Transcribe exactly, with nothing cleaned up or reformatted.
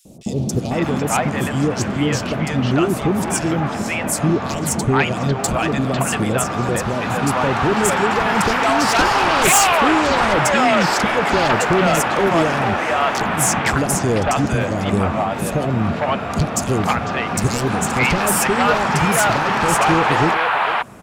Und drei der letzten vier Spiele stand null fünfzehn zu eins Tore. Eine tolle Bilanz für das Fußball-Bundesliga. Und dann Stolz für die Schalker. Thomas Obian. Ganz klasse die Parade von Patrick Grödes. Der K S C, die zweitbeste Rückrunde.